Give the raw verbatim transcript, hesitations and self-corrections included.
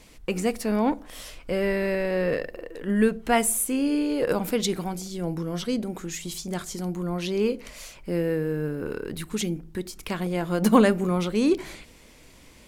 Exactement. Euh, le passé, en fait, j'ai grandi en boulangerie, donc je suis fille d'artisan boulanger. Euh, du coup, j'ai une petite carrière dans la boulangerie.